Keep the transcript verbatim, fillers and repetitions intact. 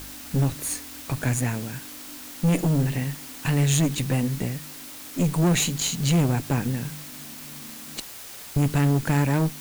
Noc okazała. Nie umrę, ale żyć będę i głosić dzieła Pana. Nie Panu karał,